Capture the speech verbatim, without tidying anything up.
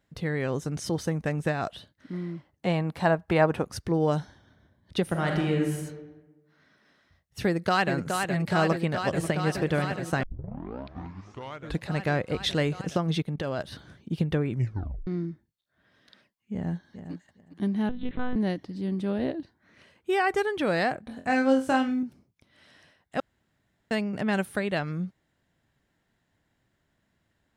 materials and sourcing things out mm. and kind of be able to explore different um, ideas through the guidance, the guidance and kind of looking at what the seniors were doing at the same time to kind of go, actually, as long as you can do it, you can do it. Mm. Yeah, yeah. And how did you find that? Did you enjoy it? Yeah, I did enjoy it. It was um, it was an amount of freedom.